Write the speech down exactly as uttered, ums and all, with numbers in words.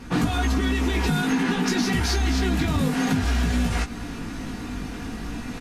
Oh, it's beautifully done. That's a sensational goal.